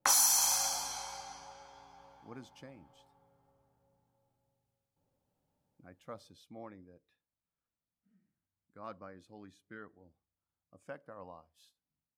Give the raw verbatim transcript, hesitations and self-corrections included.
What has changed? I trust this morning that God, by His Holy Spirit, will affect our lives